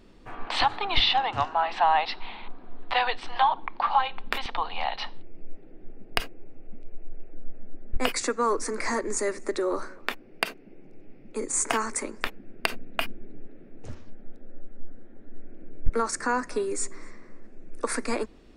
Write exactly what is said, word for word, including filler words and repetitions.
Something is showing on my side, though it's not quite visible yet. Extra bolts and curtains over the door. It's starting. Lost car keys, or forgetting